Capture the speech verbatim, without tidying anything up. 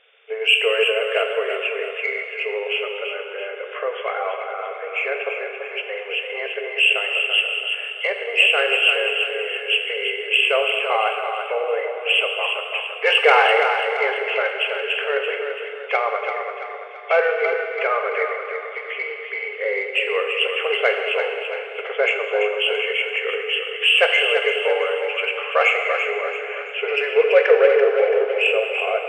News story that I've got for you this week is a little something I read, a profile of a gentleman whose name was Anthony Simonson. Anthony Simonson is a self-taught bowling savant. This guy, Anthony Simonson, is currently dominating, utterly dominating the P P A Tour. He's like twenty-five years old. The Professional Bowling Association Tour. He's an exceptionally good bowler. He's just crushing everywhere. So does he look like a regular bowler? He's self-taught.